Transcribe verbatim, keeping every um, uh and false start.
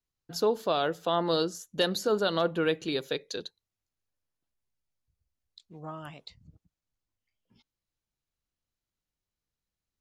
So far, farmers themselves are not directly affected. Right.